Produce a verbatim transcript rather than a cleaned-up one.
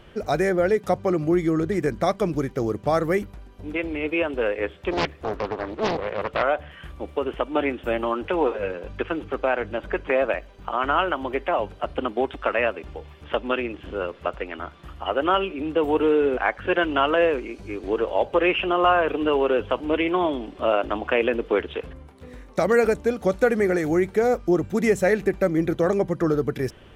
அதேவேளை கப்பலும் மூழ்கியுள்ளது. இதன் தாக்கம் குறித்த ஒரு பார்வை. இந்தியன் நேவி அந்த எஸ்டிமேட் போட்டது வந்து ஒரு முப்பது சப்மரீன்ஸ் வேணும்ட்டு ஒரு டிஃபென்ஸ் ப்ரிப்பேர்ட்னஸ்க்கு தேவை. ஆனால் நம்ம கிட்ட அத்தனை போட்ஸ் கிடையாது இப்போ சப்மரீன்ஸ் பாத்தீங்கன்னா. அதனால் இந்த ஒரு ஆக்சிடென்ட்னால ஒரு ஆபரேஷனலா இருந்த ஒரு சப்மரீனும் நம்ம கையில இருந்து போயிடுச்சு. தமிழகத்தில் கொத்தடிமைகளை ஒழிக்க ஒரு புதிய செயல் திட்டம் இன்று தொடங்கப்பட்டுள்ளது பற்றி